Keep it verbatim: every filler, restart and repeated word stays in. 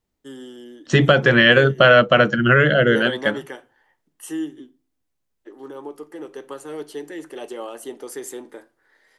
y, Sí, y para como tener, que para, para tener mejor de aerodinámica, ¿no? aerodinámica. Sí, una moto que no te pasa de ochenta y es que la llevaba a ciento sesenta.